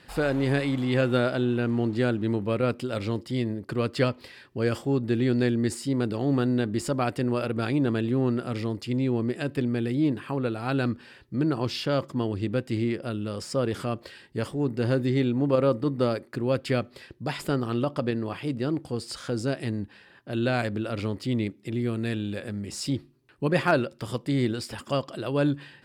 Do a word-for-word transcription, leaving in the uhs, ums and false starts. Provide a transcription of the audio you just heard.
فالنهائي لهذا المونديال بمباراة الأرجنتين كرواتيا، ويخوض ليونيل ميسي مدعوما بسبعة وأربعين مليون أرجنتيني ومئات الملايين حول العالم من عشاق موهبته الصارخة. يخوض هذه المباراة ضد كرواتيا بحثا عن لقب وحيد ينقص خزائن اللاعب الأرجنتيني ليونيل ميسي، وبحال تخطيه الاستحقاق الأول